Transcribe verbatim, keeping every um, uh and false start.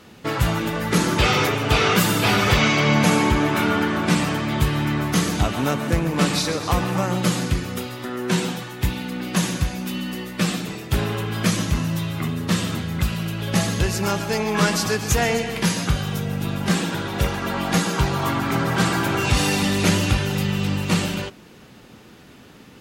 I've nothing much to offer. There's nothing much to take.